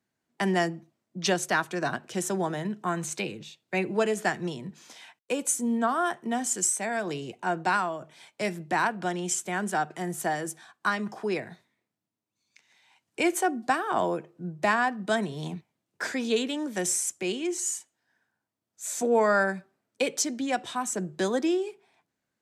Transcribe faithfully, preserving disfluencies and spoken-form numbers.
and then just after that, kiss a woman on stage, right? What does that mean? It's not necessarily about if Bad Bunny stands up and says, I'm queer. It's about Bad Bunny creating the space for it to be a possibility